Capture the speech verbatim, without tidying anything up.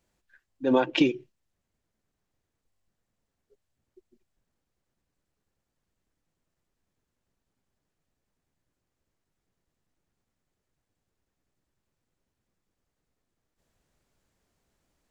दिमाग की।